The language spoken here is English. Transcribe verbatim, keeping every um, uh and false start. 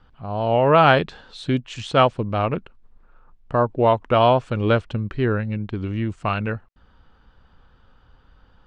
All right, suit yourself about it. Park walked off and left him peering into the viewfinder.